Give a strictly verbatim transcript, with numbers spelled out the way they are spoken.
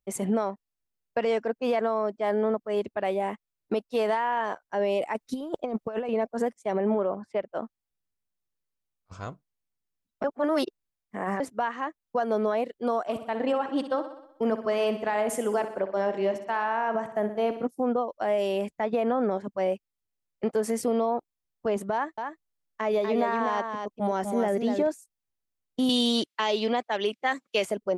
veces no. Pero yo creo que ya no, ya no, no puede ir para allá. Me queda, a ver, aquí en el pueblo hay una cosa que se llama el muro, ¿cierto? Ajá. Pues, bueno, y ajá, pues baja, cuando no hay, no está el río bajito, uno puede entrar a ese lugar, pero cuando el río está bastante profundo, eh, está lleno, no se puede. Entonces uno, pues va, va, ahí hay Ahí hay una, una, tipo, como tipo, hacen como hacen ladrillos, ladrillos, y hay una tablita que es el puente.